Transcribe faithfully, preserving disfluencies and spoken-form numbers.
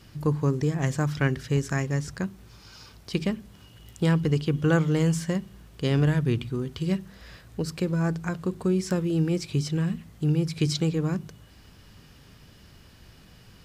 को खोल दिया, ऐसा फ्रंट फेस आएगा इसका। ठीक है, यहाँ पे देखिए ब्लर लेंस है, कैमरा वीडियो है। ठीक है, उसके बाद आपको कोई सा भी इमेज खींचना है। इमेज खींचने के बाद